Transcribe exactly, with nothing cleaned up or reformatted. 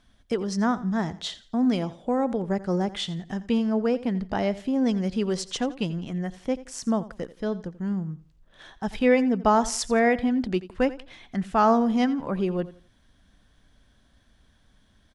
It was not much, only a horrible recollection of being awakened by a feeling that he was choking in the thick smoke that filled the room, of hearing the boss swear at him to be quick and follow him or he would